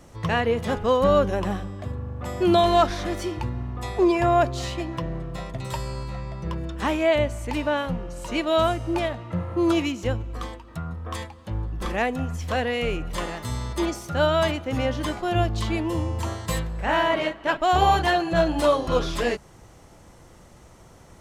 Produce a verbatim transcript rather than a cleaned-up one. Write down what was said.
Карета подана, но лошади не очень. А если вам сегодня не везет, бронить форейтера не стоит, между прочим. Карета подана, но лошадь